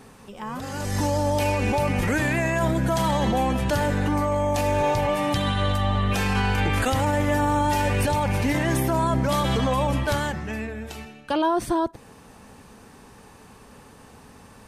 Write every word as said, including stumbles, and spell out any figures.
Kalau sao